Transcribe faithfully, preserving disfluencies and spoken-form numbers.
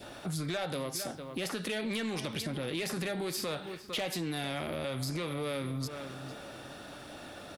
взглядываться, если треб... не нужно присматривать, если требуется тщательное взгляд,